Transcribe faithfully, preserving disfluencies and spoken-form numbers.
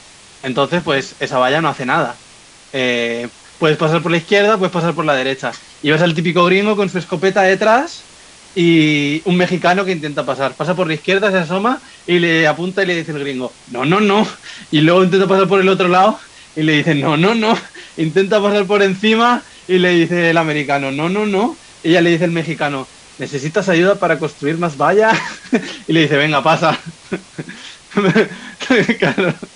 Entonces, pues, esa valla no hace nada. Eh, puedes pasar por la izquierda, puedes pasar por la derecha. Y ves al típico gringo con su escopeta detrás y un mexicano que intenta pasar. Pasa por la izquierda, se asoma y le apunta y le dice el gringo, no, no, no. Y luego intenta pasar por el otro lado y le dice, no, no, no. Intenta pasar por encima y le dice el americano, no, no, no. Y ya le dice el mexicano, ¿necesitas ayuda para construir más valla? Y le dice, venga, pasa. Claro.